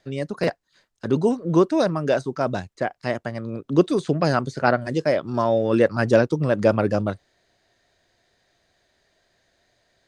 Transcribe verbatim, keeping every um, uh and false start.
Nia tuh kayak, aduh gue gue tuh emang nggak suka baca, kayak pengen gue tuh sumpah sampai sekarang aja kayak mau lihat majalah tuh ngeliat gambar-gambar